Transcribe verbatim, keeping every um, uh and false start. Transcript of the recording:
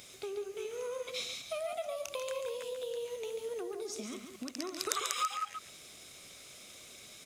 What is that? What? No.